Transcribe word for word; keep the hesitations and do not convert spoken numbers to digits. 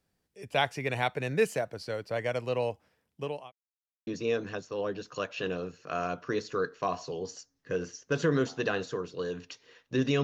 it's actually going to happen in this episode. So I got a little, little. Museum has the largest collection of uh, prehistoric fossils because that's where most of the dinosaurs lived. They're the only